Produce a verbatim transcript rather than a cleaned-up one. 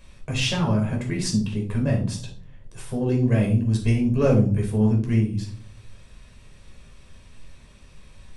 A shower had recently commenced. The falling rain was being blown before the breeze.